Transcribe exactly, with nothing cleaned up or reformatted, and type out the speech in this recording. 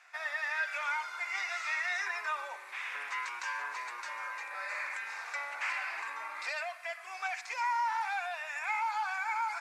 Quiero que tú me quieras.